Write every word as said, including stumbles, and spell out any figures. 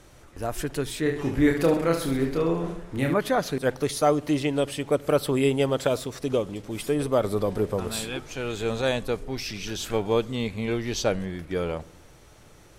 Zawsze to się kupi, jak to pracuje, to nie ma czasu. Jak ktoś cały tydzień na przykład pracuje i nie ma czasu w tygodniu pójść, to jest bardzo dobry pomysł. A najlepsze rozwiązanie to puścić swobodnie, niech ludzie sami wybiorą.